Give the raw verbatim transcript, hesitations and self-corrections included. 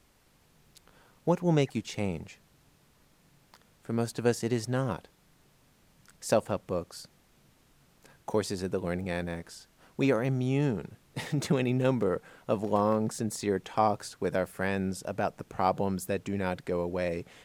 What will make you change? For most of us, it is not self-help books, courses at the Learning Annex. We are immune to any number of long, sincere talks with our friends about the problems that do not go away